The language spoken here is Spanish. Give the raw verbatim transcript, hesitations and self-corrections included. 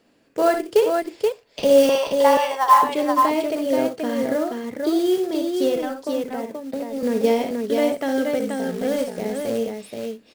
¿Por qué? Porque eh, la verdad yo nunca he tenido carro, carro y me y quiero comprar, comprar uno. Ya, no, ya he estado pensando desde hace